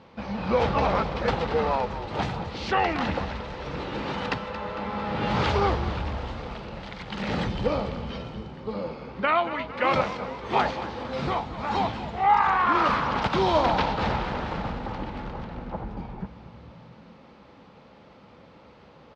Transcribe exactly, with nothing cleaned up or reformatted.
Look what I'm capable of! Show me! Now we gotta fight!